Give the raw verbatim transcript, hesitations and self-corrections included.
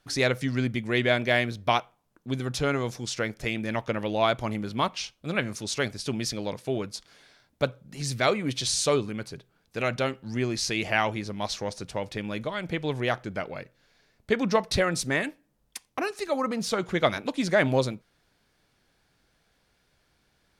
because he had a few really big rebound games, but with the return of a full-strength team, they're not going to rely upon him as much. And they're not even full-strength. They're still missing a lot of forwards. But his value is just so limited that I don't really see how he's a must-roster twelve-team league guy, and people have reacted that way. People dropped Terrence Mann. I don't think I would have been so quick on that. Look, his game wasn't